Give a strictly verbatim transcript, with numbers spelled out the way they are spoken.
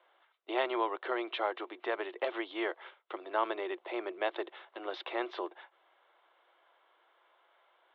The annual recurring charge will be debited every year from the nominated payment method unless cancelled.